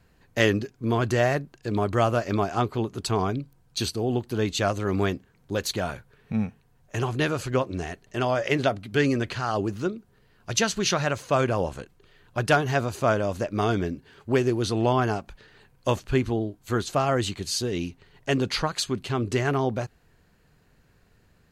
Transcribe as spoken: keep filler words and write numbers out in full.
And my dad and my brother and my uncle at the time just all looked at each other and went, let's go. Mm. And I've never forgotten that. And I ended up being in the car with them. I just wish I had a photo of it. I don't have a photo of that moment where there was a lineup of people for as far as you could see, and the trucks would come down Old Bath.